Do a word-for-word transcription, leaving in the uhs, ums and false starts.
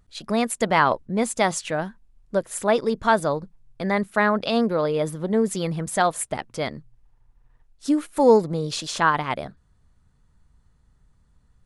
She glanced about, missed Estra, looked slightly puzzled, and then frowned angrily as the Venusian himself stepped in. "You fooled me," she shot at him.